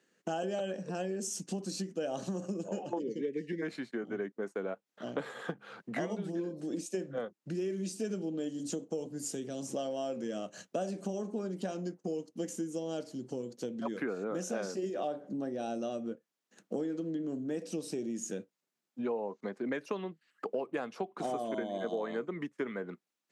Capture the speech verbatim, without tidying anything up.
Her yer her yer spot ışıkla yanmalı. Ya da güneş ışığı direkt mesela. Ama bu, bu işte evet. Blair Witch'te de bununla ilgili çok korkunç sekanslar vardı ya. Bence korku oyunu kendini korkutmak istediği zaman her türlü korkutabiliyor. Yapıyor, mesela evet. Şey aklıma geldi abi. Oynadım bilmiyorum. Metro serisi. Yok Metro. Metro'nun yani çok kısa süreliğine oynadım, bitirmedim.